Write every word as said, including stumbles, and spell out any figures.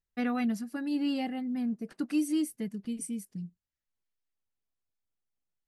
Pero bueno, eso fue mi día realmente. ¿Tú qué hiciste? ¿Tú qué hiciste?